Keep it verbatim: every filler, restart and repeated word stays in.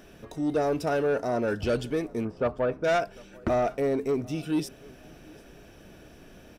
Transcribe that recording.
a cooldown timer on our judgment and stuff like that, uh, and, and decrease